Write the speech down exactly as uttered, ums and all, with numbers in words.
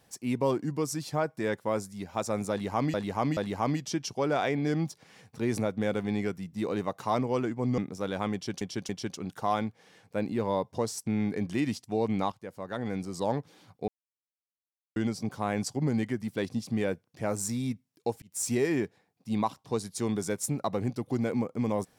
Eberl über sich hat, der quasi die Hasan Salihamidzic-Rolle einnimmt. Dresden hat mehr oder weniger die, die Oliver Kahn-Rolle übernommen. Salihamidzic und Kahn dann ihrer Posten entledigt wurden nach der vergangenen Saison. Und Hoeneß und Karl-Heinz Rummenigge, die vielleicht nicht mehr per se offiziell die Machtposition besetzen, aber im Hintergrund immer, immer noch